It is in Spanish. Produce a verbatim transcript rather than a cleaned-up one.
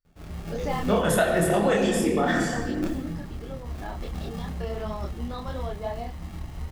O sea, No, está, está buenísima. la vi en un capítulo cuando estaba pequeña, pero no me lo volví a ver.